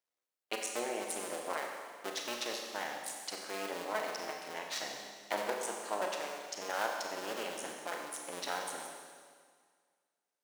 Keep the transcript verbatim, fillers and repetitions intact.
Experiencing the Warp, which features plans to create a more intimate connection, and books of poetry to nod to the medium's importance in Johnson's